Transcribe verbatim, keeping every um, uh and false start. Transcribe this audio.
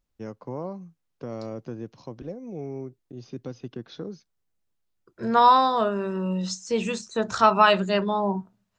Il y a quoi? T'as, t'as des problèmes ou il s'est passé quelque chose? Non, euh, c'est juste le travail vraiment.